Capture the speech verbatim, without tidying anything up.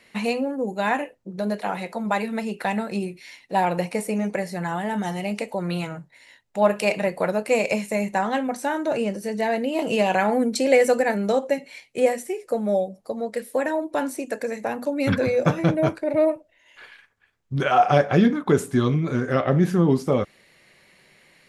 Trabajé en un lugar donde trabajé con varios mexicanos y la verdad es que sí me impresionaba la manera en que comían. Porque recuerdo que este, estaban almorzando y entonces ya venían y agarraban un chile de esos grandotes y así como, como que fuera un pancito que se estaban comiendo y yo, ay no, qué horror. Ah, Hay una cuestión, eh, a a mí sí me gusta